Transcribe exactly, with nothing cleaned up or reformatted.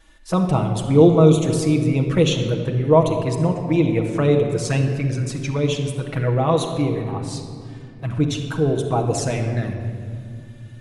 Sometimes we almost receive the impression that the neurotic is not really afraid of the same things and situations that can arouse fear in us, and which he calls by the same name.